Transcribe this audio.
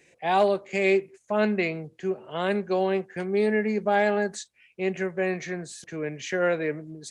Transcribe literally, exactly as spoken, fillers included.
allocate funding to ongoing community violence interventions to ensure the